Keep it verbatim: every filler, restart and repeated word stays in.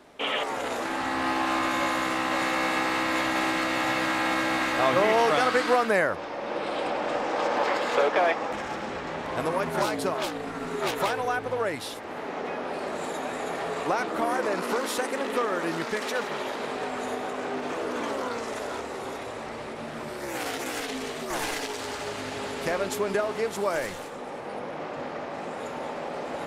Oh, oh got a big run there. Okay. And the white flag's up. Final lap of the race. Lap car, then first, second, and third in your picture. Kevin Swindell gives way.